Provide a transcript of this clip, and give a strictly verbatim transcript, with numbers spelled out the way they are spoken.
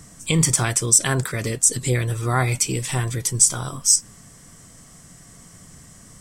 Intertitles and credits appear in a variety of handwritten styles.